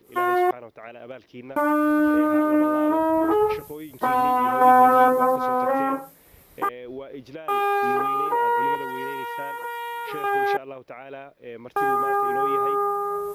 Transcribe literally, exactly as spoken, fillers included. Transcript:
ilaahay subxaanahu wa tacaala abaalkiina ha labalabo shaqooyinkiinii iyo hawlihiinii baad ka soo tagteen waa ijlaal iyo weyneyn aad culimada weyneynaysaan sheekhu insha allahu tacaala martiduu maanta inoo yahay